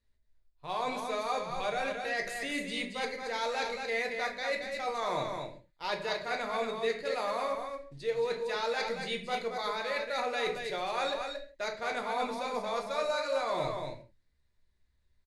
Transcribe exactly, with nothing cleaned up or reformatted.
हम सब भरल टैक्सी जीपक चालक के तकैत छलहुं आ जखन हम देखलहुं जे ओ चालक जीपक बाहरे टहलैत छल तखन हम सब हंसऽ लगलहुं।